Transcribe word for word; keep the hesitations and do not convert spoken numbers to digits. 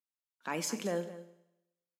Rejseglad.